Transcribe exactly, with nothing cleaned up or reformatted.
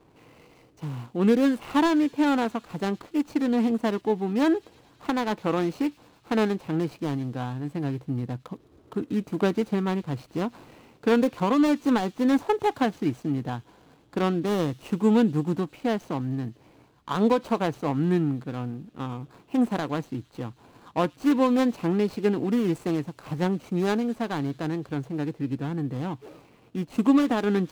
자, 오늘은 사람이 태어나서 가장 크게 치르는 행사를 꼽으면 하나가 결혼식, 하나는 장례식이 아닌가 하는 생각이 듭니다. 그, 이 두 가지 제일 많이 가시죠. 그런데 결혼할지 말지는 선택할 수 있습니다. 그런데 죽음은 누구도 피할 수 없는, 안 거쳐갈 수 없는 그런 어, 행사라고 할 수 있죠. 어찌 보면 장례식은 우리 일생에서 가장 중요한 행사가 아닐까 하는 그런 생각이 들기도 하는데요. 이 죽음을 다루는